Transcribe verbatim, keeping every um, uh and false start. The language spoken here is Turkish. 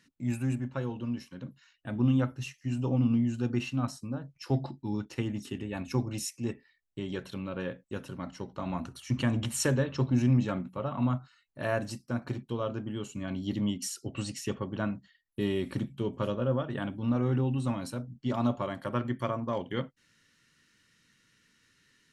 yüzde yüz bir pay olduğunu düşünelim. Yani bunun yaklaşık yüzde onunu, yüzde beşini aslında çok e, tehlikeli, yani çok riskli e, yatırımlara yatırmak çok daha mantıklı. Çünkü yani gitse de çok üzülmeyeceğim bir para, ama eğer cidden kriptolarda biliyorsun yani yirmi x, otuz x yapabilen e, kripto paraları var. Yani bunlar öyle olduğu zaman mesela bir ana paran kadar bir paran daha oluyor.